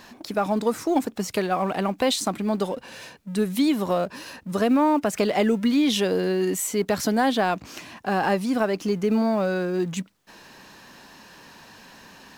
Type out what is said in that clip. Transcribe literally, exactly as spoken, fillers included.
qui va rendre fou, en fait, parce qu'elle elle empêche simplement de, de vivre vraiment, parce qu'elle elle oblige euh, ces personnages à, à, à vivre avec les démons euh, du